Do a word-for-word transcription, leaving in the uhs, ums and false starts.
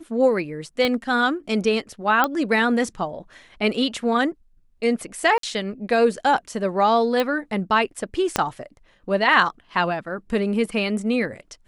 warriors then come and dance wildly round this pole, and each one, in succession, goes up to the raw liver and bites a piece off it, without, however, putting his hands near it.